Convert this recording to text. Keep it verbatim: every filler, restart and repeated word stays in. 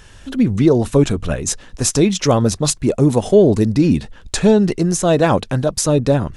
To be real photoplays, the stage dramas must be overhauled indeed, turned inside out and upside down.